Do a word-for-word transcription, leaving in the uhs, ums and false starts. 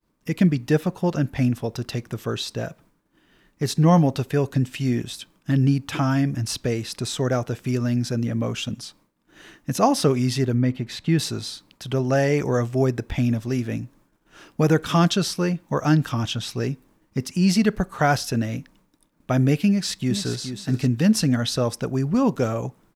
It can be difficult and painful to take the first step. It's normal to feel confused and need time and space to sort out the feelings and the emotions. It's also easy to make excuses, to delay or avoid the pain of leaving. Whether consciously or unconsciously, it's easy to procrastinate by making excuses, excuses and convincing ourselves that we will go